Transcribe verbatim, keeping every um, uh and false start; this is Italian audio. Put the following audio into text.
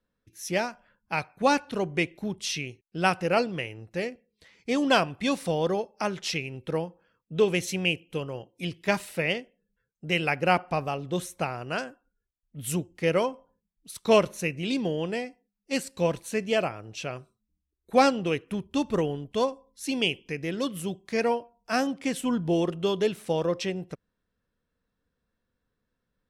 ha quattro beccucci lateralmente e un ampio foro al centro dove si mettono il caffè della grappa valdostana, zucchero, scorze di limone e scorze di arancia. Quando è tutto pronto, si mette dello zucchero anche sul bordo del foro centrale.